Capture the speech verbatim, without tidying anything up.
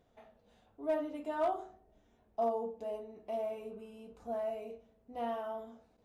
Ready to go? Open A, we play now.